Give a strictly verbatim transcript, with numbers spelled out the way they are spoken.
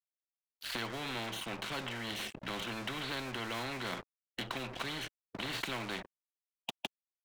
Ses romans sont traduits dans une douzaine de langues, y compris l'islandais.